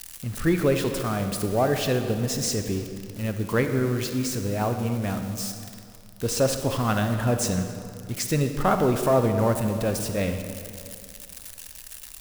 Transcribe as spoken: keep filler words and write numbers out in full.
In pre-glacial times, the watershed of the Mississippi and of the great rivers east of the Allegheny Mountains, the Susquehanna and Hudson, extended probably farther north than it does today.